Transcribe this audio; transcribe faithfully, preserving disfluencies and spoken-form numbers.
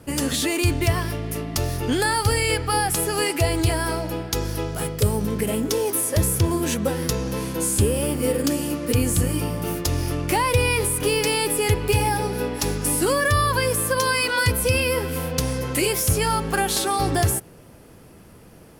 Их же ребят на выпас выгонял, потом граница, служба, северный призыв. Карельский ветер пел суровый свой мотив. Ты все прошел до